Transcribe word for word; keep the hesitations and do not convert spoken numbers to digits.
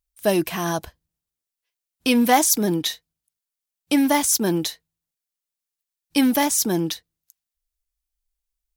Vocab. Investment, investment, investment.